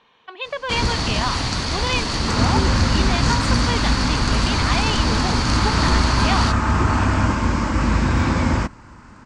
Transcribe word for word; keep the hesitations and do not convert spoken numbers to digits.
그럼 힌트풀이 해볼게요. 오늘의 주인공 이세상 촛불잔치 외빈 아이이오로 구독 나갔는데요.